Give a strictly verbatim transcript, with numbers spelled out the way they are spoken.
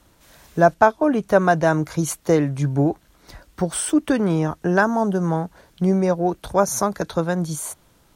La parole est à Madame Christelle Dubos, pour soutenir l'amendement numéro trois cent quatre-vingt-dix.